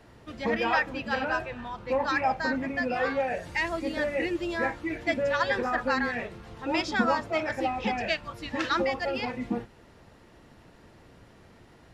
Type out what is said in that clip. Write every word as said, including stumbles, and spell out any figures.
ਜ਼ਹਿਰੀ ਲਾਠੀ ਗੱਲ ਲਾ ਕੇ ਮੌਤ ਦੇ ਘਾਟ ਉਤਾਰ ਦਿੱਤਾ ਗਿਆ। ਇਹੋ ਜਿਹੀਆਂ ਦਰਿੰਦੀਆਂ ਤੇ ਜ਼ਾਲਮ ਸਰਕਾਰਾਂ ਨੂੰ ਹਮੇਸ਼ਾ ਵਾਸਤੇ ਅਸੀਂ ਖਿੱਚ ਕੇ ਕੁਰਸੀ ਤੋਂ ਲਾਂਭੇ ਕਰੀਏ।